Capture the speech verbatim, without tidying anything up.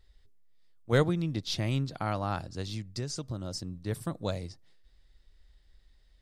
where we need to change our lives, as you discipline us in different ways,